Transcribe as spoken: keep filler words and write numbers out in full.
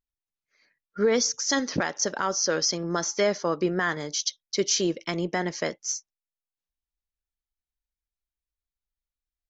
Risks and threats of outsourcing must therefore be managed to achieve any benefits.